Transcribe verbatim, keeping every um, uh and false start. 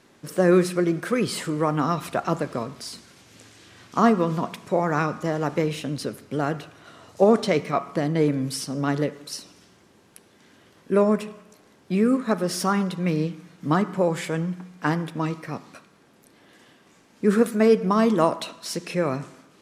Those will increase who run after other gods. I will not pour out their libations of blood or take up their names on my lips. Lord, you have assigned me my portion and my cup. You have made my lot secure.